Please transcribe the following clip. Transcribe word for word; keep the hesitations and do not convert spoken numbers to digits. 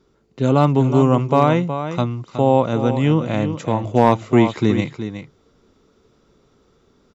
Jalan Bunga Rampai, Camphor Avenue and Chung Hua Free Clinic.